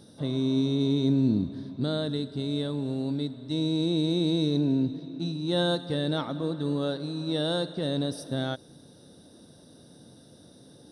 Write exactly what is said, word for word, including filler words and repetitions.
مالك يوم الدين إياك نعبد وإياك نستعين